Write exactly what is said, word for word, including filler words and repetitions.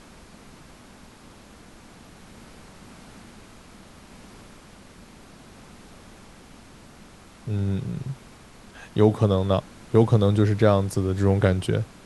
嗯，有可能的，有可能就是这样子的这种感觉。